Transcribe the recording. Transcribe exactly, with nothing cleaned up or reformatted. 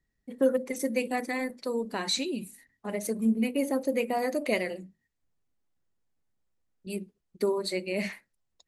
प्रवृत्ति से देखा जाए तो काशी, और ऐसे घूमने के हिसाब से देखा जाए तो केरल। ये दो जगह।